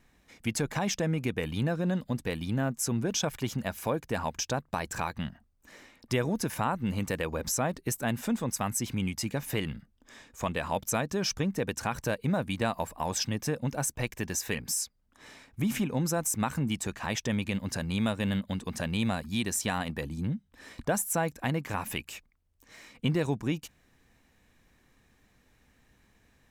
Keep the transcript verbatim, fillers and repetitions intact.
Wie türkeistämmige Berlinerinnen und Berliner zum wirtschaftlichen Erfolg der Hauptstadt beitragen. Der rote Faden hinter der Website ist ein fünfundzwanzigminütiger Film. Von der Hauptseite springt der Betrachter immer wieder auf Ausschnitte und Aspekte des Films. Wie viel Umsatz machen die türkeistämmigen Unternehmerinnen und Unternehmer jedes Jahr in Berlin? Das zeigt eine Grafik. In der Rubrik